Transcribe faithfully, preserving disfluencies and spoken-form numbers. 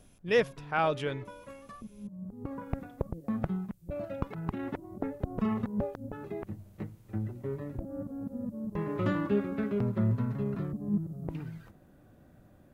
Lift, Haljan.